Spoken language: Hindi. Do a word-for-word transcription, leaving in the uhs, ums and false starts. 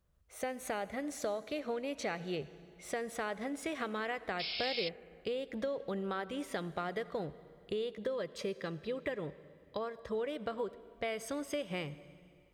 संसाधन सौ के होने चाहिए। संसाधन से हमारा तात्पर्य एक दो उन्मादी संपादकों, एक दो अच्छे कंप्यूटरों और थोड़े बहुत पैसों से हैं।